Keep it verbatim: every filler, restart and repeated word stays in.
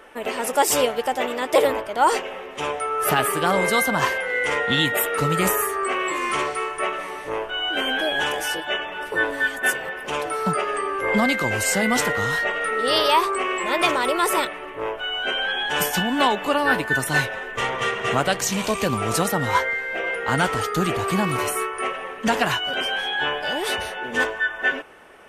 恥ずかしい呼び方になってるんだけど。さすがお嬢様、いいツッコミです。なんで私こんなやつのこと。何かおっしゃいましたか？いいえ、何でもありません。そんな怒らないでください。私にとってのお嬢様はあなた一人だけなのです。だから